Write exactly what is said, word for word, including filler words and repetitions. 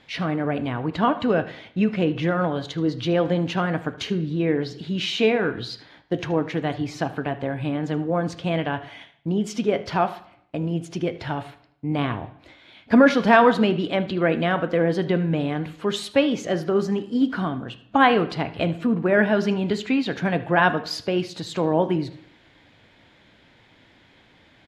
China right now. We talked to a U K journalist who was jailed in China for two years. He shares the torture that he suffered at their hands and warns Canada needs to get tough and needs to get tough now. Commercial towers may be empty right now, but there is a demand for space as those in the e-commerce, biotech, and food warehousing industries are trying to grab up space to store all these